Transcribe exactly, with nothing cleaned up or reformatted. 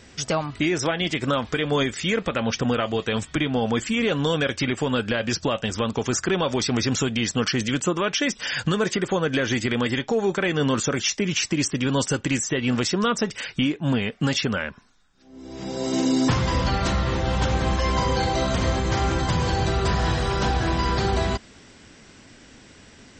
Ждем. И звоните к нам в прямой эфир, потому что мы работаем в прямом эфире. Номер телефона для бесплатных звонков из Крыма восемь восемьсот десять ноль шесть девятьсот двадцать шесть. Номер телефона для жителей материковой Украины ноль сорок четыре четыреста девяносто тридцать один восемнадцать. И мы начинаем.